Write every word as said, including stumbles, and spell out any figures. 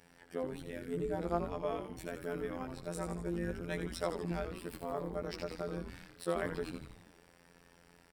glaube ich, eher weniger dran, aber vielleicht werden wir auch eines Besseren belehrt. Und dann gibt es auch inhaltliche Fragen bei der Stadthalle zur eigentlichen